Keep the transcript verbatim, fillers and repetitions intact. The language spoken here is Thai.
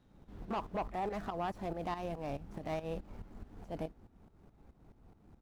บอกบอกได้ไหมคะว่าใช้ไม่ได้ยังไงจะได้จะได้